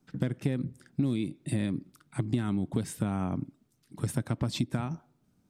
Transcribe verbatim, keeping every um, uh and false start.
perché noi eh, abbiamo questa, questa capacità